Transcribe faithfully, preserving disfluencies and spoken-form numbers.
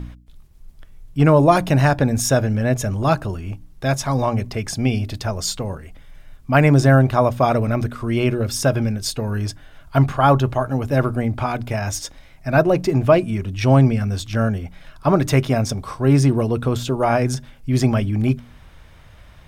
You know, a lot can happen in seven minutes, and luckily, that's how long it takes me to tell a story. My name is Aaron Califato, and I'm the creator of seven minute Stories. I'm proud to partner with Evergreen Podcasts, and I'd like to invite you to join me on this journey. I'm going to take you on some crazy roller coaster rides using my unique